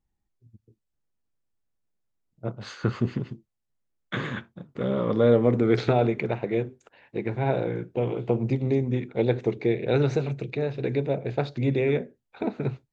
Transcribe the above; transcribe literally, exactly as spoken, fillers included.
والله انا برضه بيطلع لي كده حاجات. يا جماعه، طب طب دي منين دي؟ اقول لك تركيا، يعني لازم اسافر تركيا عشان اجيبها، ما ينفعش تجي لي هي.